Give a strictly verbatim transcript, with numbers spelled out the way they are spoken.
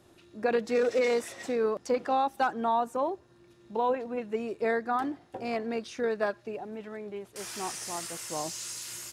Gotta do is to take off that nozzle, blow it with the air gun, and make sure that the mid-ring disc is not clogged as well.